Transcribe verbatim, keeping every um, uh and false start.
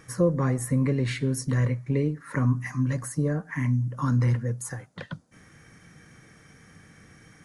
also buy single issues directly from Emlexia and on their website.